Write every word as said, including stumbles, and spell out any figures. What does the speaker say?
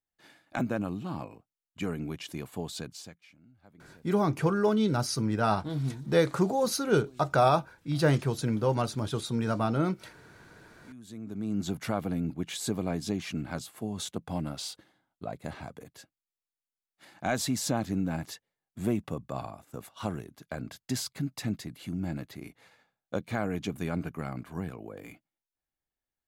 and then a lull, during which the aforesaid section having said... 이러한 결론이 났습니다. Mm-hmm. 네, 그곳을 아까 이장희 교수님도 말씀하셨습니다마는 using the means of traveling which civilization has forced upon us like a habit. As he sat in that vapor bath of hurried and discontented humanity, a carriage of the Underground Railway,